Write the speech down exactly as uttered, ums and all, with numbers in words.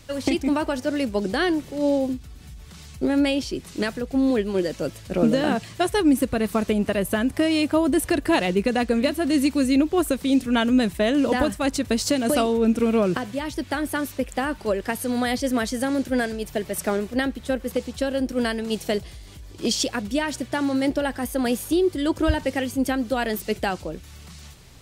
reușit cumva cu ajutorul lui Bogdan, cu... mi-a ieșit. Mi-a plăcut mult, mult de tot rolul da. ăla. Asta mi se pare foarte interesant, că e ca o descărcare. Adică dacă în viața de zi cu zi nu poți să fii într-un anume fel, da. o poți face pe scenă păi, sau într-un rol. Abia așteptam să am spectacol, ca să mă mai așez. Mă așezam într-un anumit fel pe scaun, îmi puneam picior peste picior într-un anumit fel. Și abia așteptam momentul ăla ca să mai simt lucrul ăla pe care îl simțeam doar în spectacol.